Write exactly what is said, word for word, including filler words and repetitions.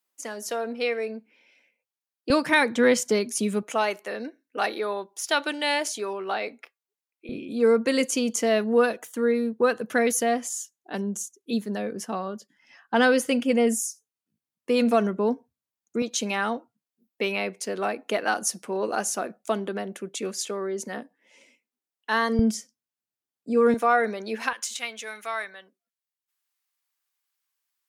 Now, so I'm hearing your characteristics, you've applied them, like your stubbornness, your like your ability to work through, work the process, and even though it was hard. And I was thinking is being vulnerable, reaching out, being able to like get that support, that's like fundamental to your story, isn't it? And your environment, you had to change your environment.